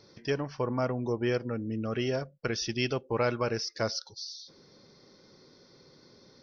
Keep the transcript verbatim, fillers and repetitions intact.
permitieron formar un gobierno en minoría presidido por Álvarez Cascos.